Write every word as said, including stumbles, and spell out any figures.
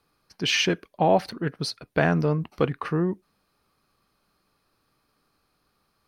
the ship after it was abandoned by the crew.